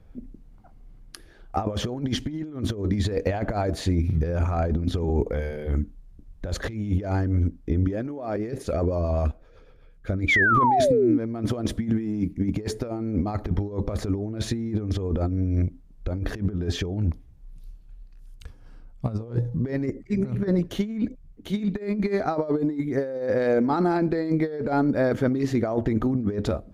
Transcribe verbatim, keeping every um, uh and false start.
Aber schon die Spiele und so, diese Ehrgeizigkeit und so, äh, das kriege ich ja im, im Januar jetzt, aber kann ich schon vermissen, wenn man so ein Spiel wie, wie gestern, Magdeburg, Barcelona sieht und so, dann, dann kribbelt es schon. Also wenn ich, nicht, wenn ich Kiel, Kiel denke, aber wenn ich äh, Mannheim denke, dann äh, vermisse ich auch den guten Wetter.